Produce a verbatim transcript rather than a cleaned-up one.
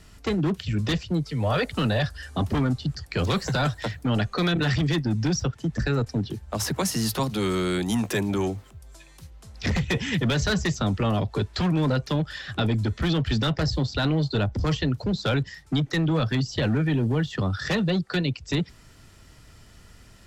Nintendo qui joue définitivement avec nos nerfs, un peu au même titre que Rockstar, mais on a quand même l'arrivée de deux sorties très attendues. Alors c'est quoi ces histoires de Nintendo ? Et ben ça c'est simple, hein. Alors que tout le monde attend avec de plus en plus d'impatience l'annonce de la prochaine console, Nintendo a réussi à lever le voile sur un réveil connecté